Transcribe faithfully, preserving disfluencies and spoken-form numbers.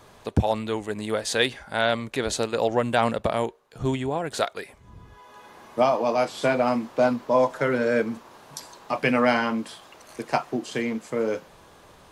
the pond over in the U S A. Um, give us a little rundown about who you are exactly. Right, well, as I said, I'm Ben Barker. Um, I've been around the catapult scene for